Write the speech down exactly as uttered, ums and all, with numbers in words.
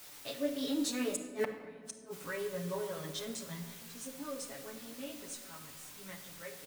It would be injurious to him, so brave and loyal a gentleman, to suppose that when he made this promise, he meant to break it.